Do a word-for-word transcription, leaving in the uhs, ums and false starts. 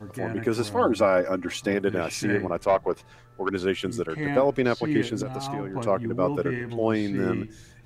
Because as far as I understand it and I see it when I talk with organizations that are developing applications at the scale you're talking about that are deploying them